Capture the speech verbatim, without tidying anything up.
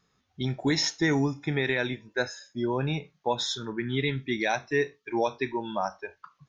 In queste ultime realizzazioni possono venire impiegate ruote gommate.